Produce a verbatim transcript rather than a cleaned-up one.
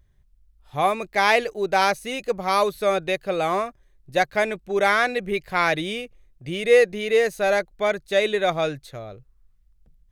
हम काल्हि उदासीक भावसँ देखलहुँ जखन पुरान भिखारी धीरे धीरे सड़क पर चलि रहल छल।